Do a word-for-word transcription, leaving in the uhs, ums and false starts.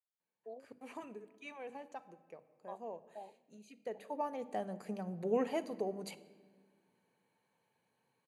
어? 그런 느낌을 살짝 느껴. 어 그래서 어. 이십 대 초반일 때는 그냥 뭘 해도 너무 재